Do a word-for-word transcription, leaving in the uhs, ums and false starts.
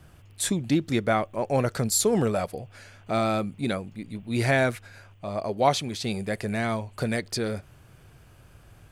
too deeply about on a consumer level. Um, you know, we have uh, a washing machine that can now connect to